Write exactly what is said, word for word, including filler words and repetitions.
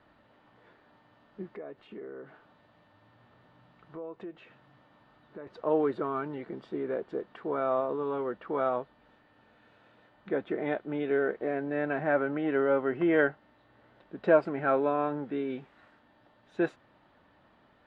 You've got your voltage. That's always on. You can see that's at twelve, a little over twelve. Got your amp meter, and then I have a meter over here that tells me how long the system